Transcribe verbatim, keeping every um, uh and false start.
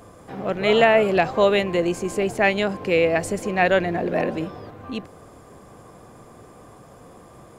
Ornella es la joven de dieciséis años que asesinaron en Alberdi. Y